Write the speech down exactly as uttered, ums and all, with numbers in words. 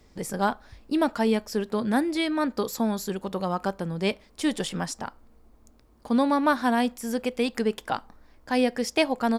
ですが、今解約すると何十万と損をすることが分かったので躊躇しました。このまま払い続けていくべきか、解約して他の